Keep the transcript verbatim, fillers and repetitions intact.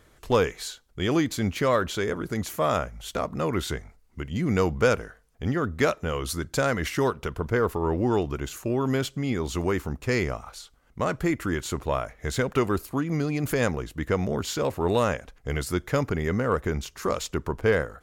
place. The elites in charge say everything's fine, stop noticing. But you know better. And your gut knows that time is short to prepare for a world that is four missed meals away from chaos. My Patriot Supply has helped over three million families become more self-reliant and is the company Americans trust to prepare.